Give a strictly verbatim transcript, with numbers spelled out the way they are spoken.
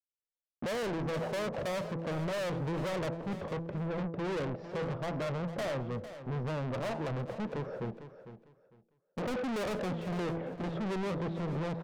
Mais les enfants croient que qu'elle mange déjà la poutre pimentée, elle cédera davantage. Les ingrats la mettront au feu. Et quand il l'aurait consumé, le souvenir de son bien